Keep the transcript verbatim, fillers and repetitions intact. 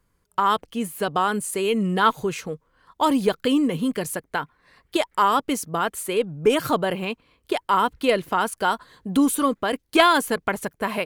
آپ کی زبان سے ناخوش ہوں اور یقین نہیں کر سکتا کہ آپ اس بات سے بے خبر ہیں کہ آپ کے الفاظ کا دوسروں پر کیا اثر پڑ سکتا ہے۔